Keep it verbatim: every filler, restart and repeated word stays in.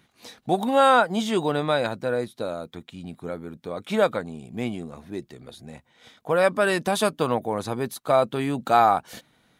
僕がにじゅうごねんまえ働いてた時に比べると明らかにメニューが増えてますね。これはやっぱり他社とのこの差別化というか、